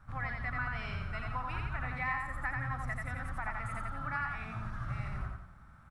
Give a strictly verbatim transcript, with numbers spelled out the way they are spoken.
por el tema de, del COVID, pero ya se están negociaciones para que se cubra en